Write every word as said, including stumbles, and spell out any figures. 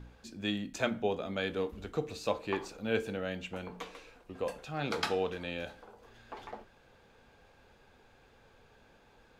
The temp board that I made up with a couple of sockets, an earthing arrangement. We've got a tiny little board in here.